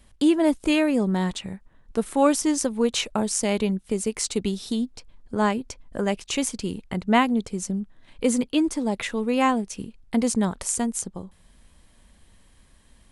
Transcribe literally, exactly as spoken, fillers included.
Even ethereal matter, the forces of which are said in physics to be heat, light, electricity, and magnetism, is an intellectual reality and is not sensible.